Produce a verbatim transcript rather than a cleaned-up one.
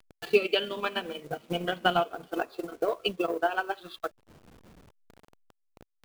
i el nomenament dels membres de l'òrgan seleccionador inclourà la dels respectius.